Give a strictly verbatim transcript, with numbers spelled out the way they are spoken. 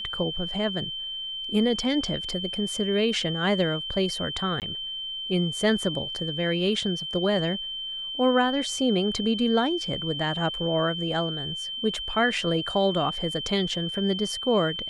cope of heaven, inattentive to the consideration either of place or time, insensible to the variations of the weather, or rather seeming to be delighted with that uproar of the elements, which partially called off his attention from the discord